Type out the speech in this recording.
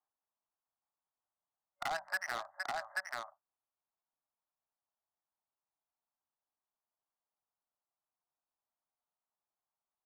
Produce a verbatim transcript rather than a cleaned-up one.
Ah, ¿en serio? Ah, ¿en serio?